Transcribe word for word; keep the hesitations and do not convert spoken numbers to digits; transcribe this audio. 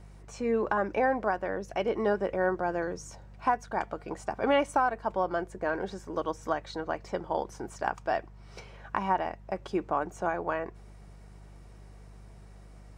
to um, Aaron Brothers. I didn't know that Aaron Brothers had scrapbooking stuff. I mean, I saw it a couple of months ago, and it was just a little selection of like Tim Holtz and stuff, but I had a, a coupon, so I went.